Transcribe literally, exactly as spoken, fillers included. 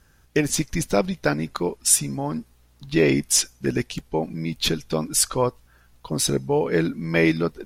El ciclista británico Simon Yates del equipo Mitchelton-Scott conservó el maillot